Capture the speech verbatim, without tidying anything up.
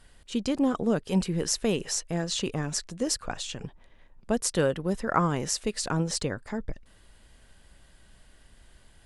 She did not look into his face as she asked this question, but stood with her eyes fixed on the stair carpet.